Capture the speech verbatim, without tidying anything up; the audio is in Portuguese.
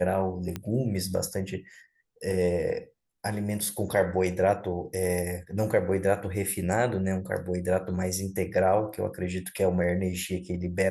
integral, legumes, bastante é, alimentos com carboidrato, é, não carboidrato refinado, né? Um carboidrato mais integral, que eu acredito que é uma energia que libera